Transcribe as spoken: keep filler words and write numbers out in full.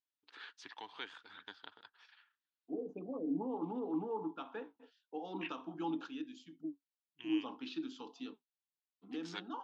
C'est le contraire. Oui, c'est vrai. Nous, nous, nous, on nous tapait, on nous tapait ou bien on nous criait dessus pour, pour nous Mmh. empêcher de sortir. Mais Exact. maintenant,